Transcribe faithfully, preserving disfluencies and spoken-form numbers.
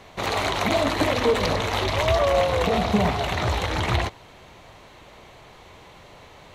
Bonsoir.